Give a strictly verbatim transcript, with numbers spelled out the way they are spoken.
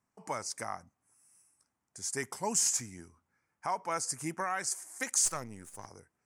Help us, God, to stay close to you. Help us to keep our eyes fixed on you, Father.